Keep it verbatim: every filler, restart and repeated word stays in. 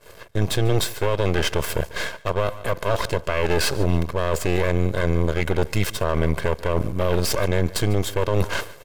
entzündungsfördernde Stoffe. Aber er braucht ja beides, um quasi ein, ein Regulativ zu haben im Körper. Weil es eine Entzündungsförderung